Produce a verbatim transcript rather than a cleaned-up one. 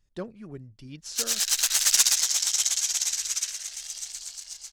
Don't you indeed, sir?